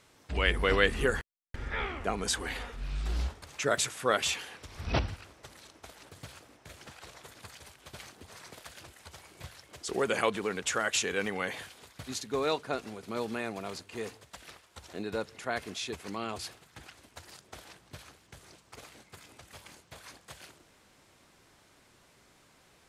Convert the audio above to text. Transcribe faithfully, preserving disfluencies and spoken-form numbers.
Wait, wait, wait, here. Down this way. Tracks are fresh. So where the hell did you learn to track shit anyway? Used to go elk hunting with my old man when I was a kid. Ended up tracking shit for miles.